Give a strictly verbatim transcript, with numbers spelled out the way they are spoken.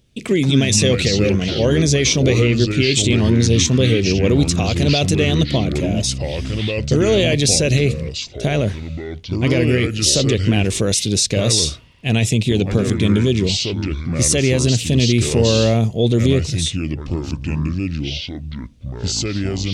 You might say, okay, wait a minute. Organizational behavior, P H D in organizational behavior. What are we talking about today on the podcast? But really, I just said, hey, Tyler, I got a great subject matter for us to discuss, and I think you're the perfect individual. He said he has an affinity for uh, older vehicles. I think you're the perfect individual. He said he has an